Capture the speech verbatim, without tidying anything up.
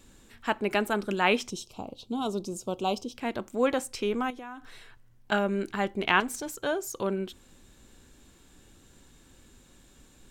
hat eine ganz andere Leichtigkeit. Ne? Also dieses Wort Leichtigkeit, obwohl das Thema ja ähm, halt ein ernstes ist und